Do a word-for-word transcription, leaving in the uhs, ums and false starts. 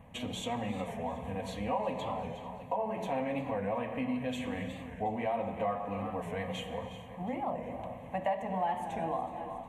to the summer uniform, and it's the only time, only time anywhere in L A P D history where we out of the dark blue we're famous for. Really? But that didn't last too long.